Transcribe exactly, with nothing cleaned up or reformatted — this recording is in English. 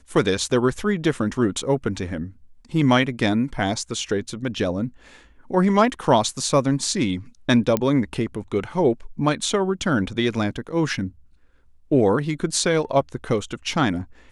For this there were three different routes open to him. He might again pass the Straits of Magellan, or he might cross the Southern Sea, and doubling the Cape of Good Hope, might so return to the Atlantic Ocean. Or he could sail up the coast of China,